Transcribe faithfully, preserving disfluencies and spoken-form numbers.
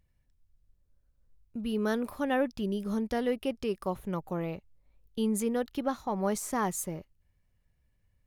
বিমানখন আৰু তিনি ঘণ্টালৈকে টে'ক অফ নকৰে। ইঞ্জিনত কিবা সমস্যা আছে।